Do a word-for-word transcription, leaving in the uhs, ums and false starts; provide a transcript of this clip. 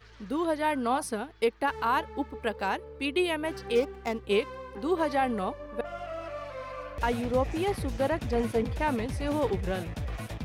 दू हजार नौ सँ एकटा आर उपप्रकार पी डी एम एच एक एन एक दू हजार नौ आ यूरोपीय सुग्गरक जनसंख्यामे सेहो उभरल।